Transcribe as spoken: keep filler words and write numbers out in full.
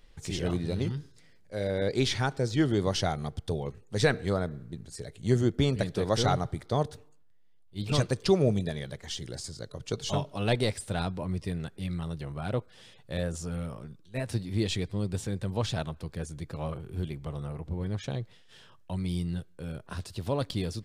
kis rövidíteni. Mm-hmm. Uh, és hát ez jövő vasárnaptól, vagy nem, jó, nem beszélek, jövő péntektől, péntektől vasárnapig tart. Így és van. Hát egy csomó minden érdekesség lesz ezzel kapcsolatosan. A, a legextrább, amit én, én már nagyon várok, ez lehet, hogy hülyeséget mondok, de szerintem vasárnaptól kezdődik a Hőlékbaron Európa-bajnokság, amin, hát hogyha valaki az